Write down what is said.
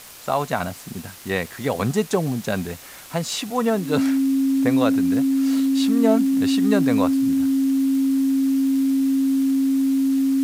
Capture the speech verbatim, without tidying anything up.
싸우지 않았습니다. 예, 그게 언제적 문자인데 한 십오 년 전 된 것 같은데 십 년? 네, 십 년 된 것 같습니다.